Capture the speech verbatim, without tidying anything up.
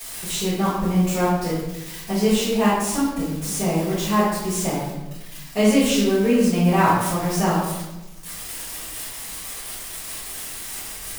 if she had not been interrupted, as if she had something to say which had to be said, as if she were reasoning it out for herself.